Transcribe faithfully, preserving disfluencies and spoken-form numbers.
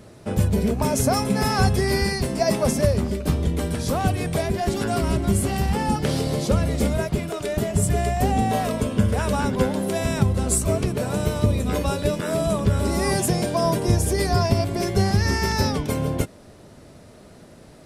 De uma saudade. E aí vocês? Chora e pede ajuda lá no céu. Chora e jura que não mereceu, que amargou o véu da solidão e não valeu não, não. Dizem bom que se arrependeu.